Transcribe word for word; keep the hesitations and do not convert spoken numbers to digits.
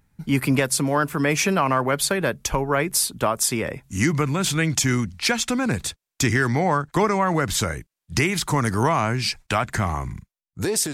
You can get some more information on our website at tow rights dot c a. You've been listening to Just a Minute. To hear more, go to our website, daves corner garage dot com. This is